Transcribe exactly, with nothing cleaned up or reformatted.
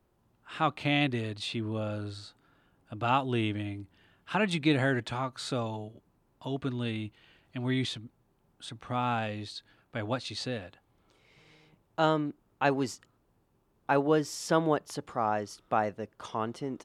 how candid she was about leaving. How did you get her to talk so openly, and were you su- surprised by what she said? Um, I was, I was somewhat surprised by the content